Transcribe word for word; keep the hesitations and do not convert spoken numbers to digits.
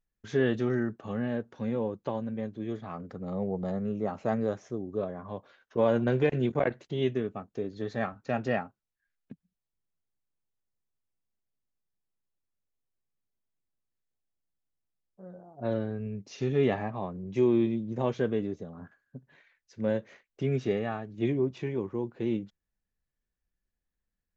不是，就是朋友朋友到那边足球场，可能我们两三个、四五个，然后说能跟你一块儿踢，对吧？对，就这样，像这样。嗯，其实也还好，你就一套设备就行了，什么钉鞋呀，也有其实有时候可以